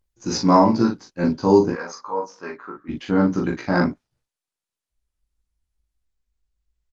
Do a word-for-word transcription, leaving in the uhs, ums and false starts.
dismounted and told the escorts they could return to the camp.